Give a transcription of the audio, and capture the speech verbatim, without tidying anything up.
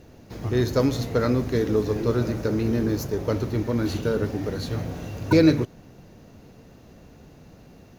Estamos esperando que los doctores dictaminen este, cuánto tiempo necesita de recuperación. Tiene